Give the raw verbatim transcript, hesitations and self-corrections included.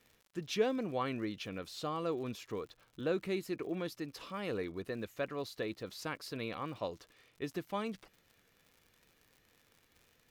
The German wine region of Saale-Unstrut, located almost entirely within the federal state of Saxony-Anhalt, is defined